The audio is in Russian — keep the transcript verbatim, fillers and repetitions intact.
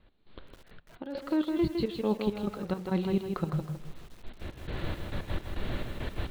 расскажи стишок ягода малинка